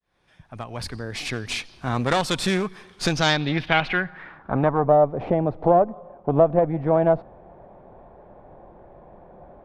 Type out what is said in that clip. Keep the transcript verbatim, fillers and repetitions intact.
about Wesker Parish Church. Um, but also, too, since I am the youth pastor, I'm never above a shameless plug. Would love to have you join us